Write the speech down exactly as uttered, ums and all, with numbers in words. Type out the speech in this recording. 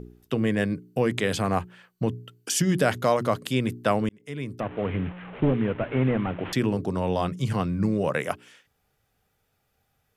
onnistuminen oikea sana, mutta syytä ehkä alkaa kiinnittää omiin elintapoihin huomiota enemmän kuin silloin, kun ollaan ihan nuoria.